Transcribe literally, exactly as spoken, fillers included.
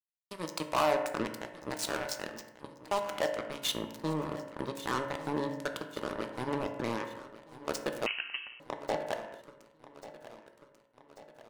He was debarred from executive services. Self deprivation keenly and he found that he needed particularly eminent marriage was the